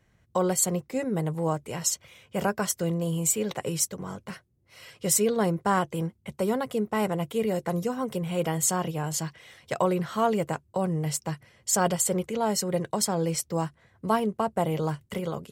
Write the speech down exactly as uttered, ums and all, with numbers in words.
Ollessani kymmenvuotias ja rakastuin niihin siltä istumalta. Jo silloin päätin, että jonakin päivänä kirjoitan johonkin heidän sarjaansa ja olin haljeta onnesta saadakseni tilaisuuden osallistua vain paperilla trilogiaan.